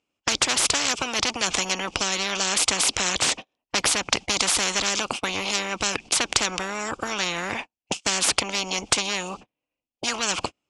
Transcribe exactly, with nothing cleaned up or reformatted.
I trust I have omitted nothing in reply to your last dispatch, except it be to say that I look for you here about September or earlier, if that's convenient to you. You will, of